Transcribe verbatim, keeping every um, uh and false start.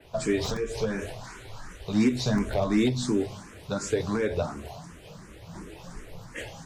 Znači sestre, licem ka licu da se gledam.